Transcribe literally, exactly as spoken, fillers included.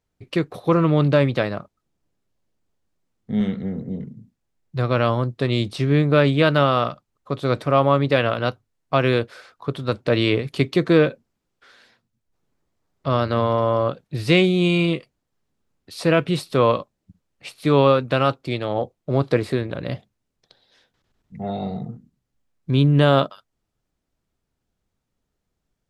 結局心の問題みたいな。うんうんうん。だから本当に自分が嫌なことがトラウマみたいな、な、あることだったり、結局、あのー全員セラピスト必要だなっていうのを思ったりするんだね。ああ、みんな